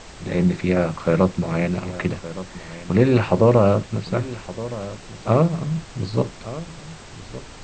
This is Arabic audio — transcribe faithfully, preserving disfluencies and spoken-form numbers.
لأن فيها خيرات معينة أو كده. وليل الحضارة نفسها. اه آه، بالظبط.